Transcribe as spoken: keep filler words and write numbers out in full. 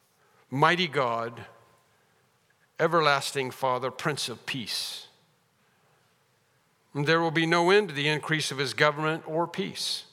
Mighty God, everlasting Father, Prince of Peace. And there will be no end to the increase of his government or peace.